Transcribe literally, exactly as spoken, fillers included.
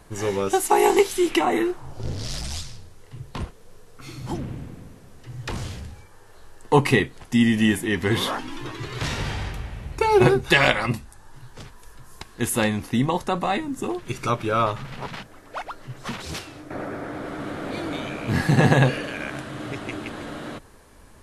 Sowas. Das war ja richtig geil. Okay, die, die, die ist episch. Ist sein Theme auch dabei und so? Ich glaube ja.